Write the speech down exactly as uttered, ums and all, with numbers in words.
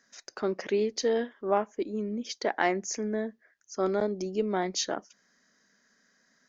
Konkrete war für ihn nicht der Einzelne, sondern die Gemeinschaft.